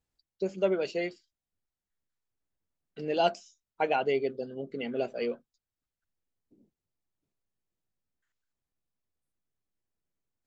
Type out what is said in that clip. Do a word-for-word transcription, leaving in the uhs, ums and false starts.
الطفل ده بيبقى شايف ان القتل حاجه عاديه جدا وممكن يعملها في اي وقت.